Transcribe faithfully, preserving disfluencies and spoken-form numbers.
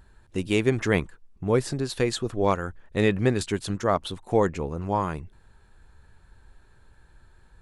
They gave him drink, moistened his face with water, and administered some drops of cordial and wine.